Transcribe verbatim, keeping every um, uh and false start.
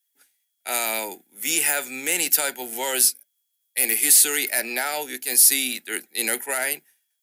uh, we have many type of wars in the history, and now you can see the, in Ukraine,